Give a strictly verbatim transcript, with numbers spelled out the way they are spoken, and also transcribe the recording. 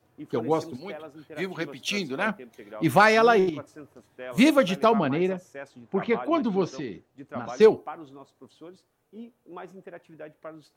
que eu gosto muito, vivo repetindo, né? E vai ela aí. Viva de tal maneira, porque quando você nasceu, e mais interatividade para os